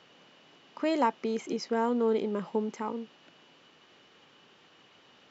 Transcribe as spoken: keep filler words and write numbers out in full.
Kueh Lapis IS Well known in My Hometown